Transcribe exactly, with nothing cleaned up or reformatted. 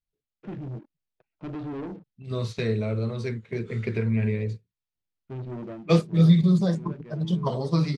¿Cuánto subió? No sé, la verdad no sé en qué, en qué terminaría eso. Pues subió Los, los tanto, Simpsons, ¿sabes por qué están hechos famosos y,